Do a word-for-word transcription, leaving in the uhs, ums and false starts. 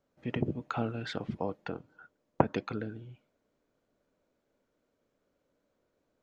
Beautiful colors of autumn, particularly.